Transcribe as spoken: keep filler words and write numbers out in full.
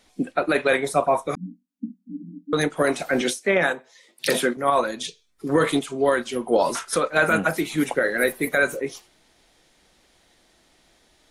like letting yourself off the hook. Really important to understand and to acknowledge working towards your goals. So that's, mm. that's a huge barrier. And I think that is a